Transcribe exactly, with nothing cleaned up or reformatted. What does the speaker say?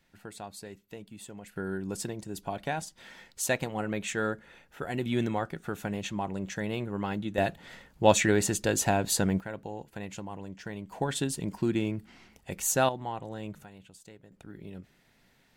First off, say thank you so much for listening to this podcast. Second, want to make sure for any of you in the market for financial modeling training, remind you that Wall Street Oasis does have some incredible financial modeling training courses, including Excel modeling, financial statement through, you know,